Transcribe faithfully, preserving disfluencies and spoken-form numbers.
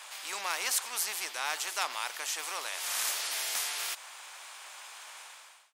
e uma exclusividade da marca Chevrolet.